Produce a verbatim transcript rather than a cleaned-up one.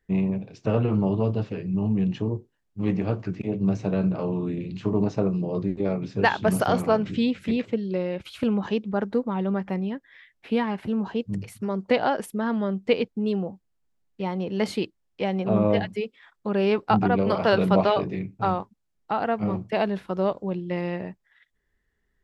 يعني استغلوا الموضوع ده في إنهم ينشروا فيديوهات كتير مثلا، أو ينشروا مثلا مواضيع لا ريسيرش بس مثلا اصلا عن في في في فكرة. ال- في في المحيط برضو معلومة تانية. في ع- في المحيط مم. اسم منطقة اسمها منطقة نيمو، يعني لا شيء. يعني المنطقة آه، دي قريب دي اللي أقرب هو نقطة آخر البحر للفضاء. دي. آه. اه أقرب آه. منطقة للفضاء